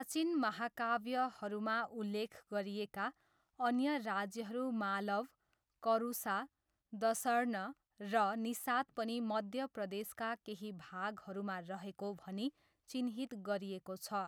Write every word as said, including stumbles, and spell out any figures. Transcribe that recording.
प्राचीन महाकाव्यहरूमा उल्लेख गरिएका अन्य राज्यहरू मालव, करुसा, दसर्न र निसाद पनि मध्य प्रदेशका केही भागहरूमा रहेको भनी चिह्नित गरिएको छ।